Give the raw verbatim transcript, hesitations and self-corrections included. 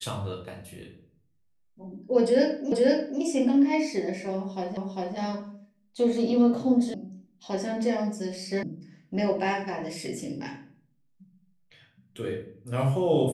上的感觉。我觉得，我觉得疫情刚开始的时候，好像好像就是因为控制，好像这样子是没有办法的事情吧。对，然后